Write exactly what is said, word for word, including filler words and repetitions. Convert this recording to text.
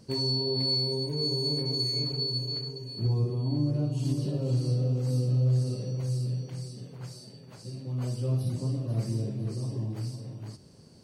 Semua najwa semua tak ada.